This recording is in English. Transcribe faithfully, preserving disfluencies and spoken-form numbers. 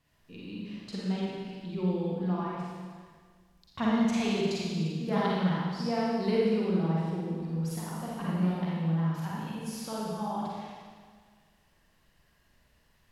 to make your life kind of tailored to you, yeah. not anyone else. Yeah. Live your life for yourself Definitely. and not anyone else. And it's so hard.